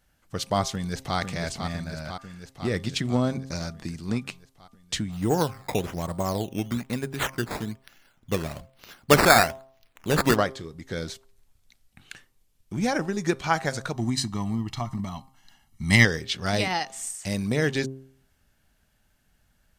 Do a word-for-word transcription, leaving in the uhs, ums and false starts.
for sponsoring this podcast, man. Uh, yeah, get you one. Uh, the link to your coldest water bottle will be in the description below. But sorry, let's get right to it, because we had a really good podcast a couple weeks ago when we were talking about marriage, right? Yes. And marriage is